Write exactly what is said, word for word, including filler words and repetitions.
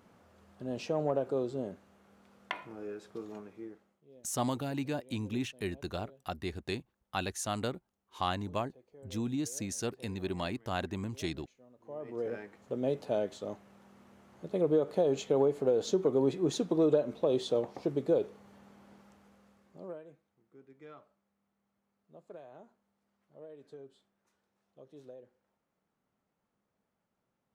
And then show them where that goes in. Oh, yeah, this goes on to here. സമകാലിക English എഴുത്തുകാർ അദ്ദേഹത്തെ Alexander, Hannibal, Julius Caesar എന്നിവരുമായി താരതമ്യം ചെയ്തു. Alrighty, tubes. Talk to you later.